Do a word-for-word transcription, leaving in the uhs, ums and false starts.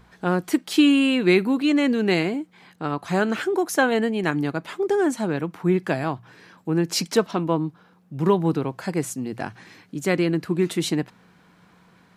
어, 특히 외국인의 눈에 어, 과연 한국 사회는 이 남녀가 평등한 사회로 보일까요? 오늘 직접 한번 물어보도록 하겠습니다. 이 자리에는 독일 출신의